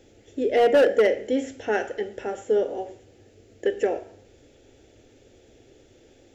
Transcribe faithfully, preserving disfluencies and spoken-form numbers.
He added that this part and parcel of the job.